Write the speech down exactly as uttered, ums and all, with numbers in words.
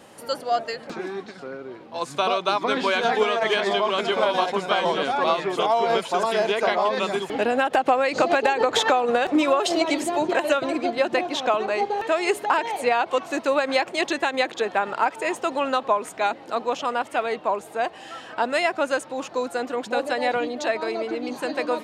sto złotych. O starodawnym, bo jak urod wieszczy w rodzie mowa tu będzie. We wszystkich wiekach i tradycji. Renata Pałejko, pedagog szkolny, miłośnik i współpracownik Biblioteki Szkolnej. To jest akcja pod tytułem Jak nie czytam, jak czytam. Akcja jest ogólnopolska, ogłoszona w całej Polsce, a my jako Zespół Szkół Centrum Kształcenia Rolniczego imieniem Wincentego